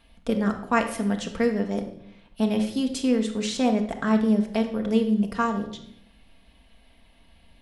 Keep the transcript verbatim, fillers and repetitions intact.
did not quite so much approve of it, and a few tears were shed at the idea of Edward leaving the cottage.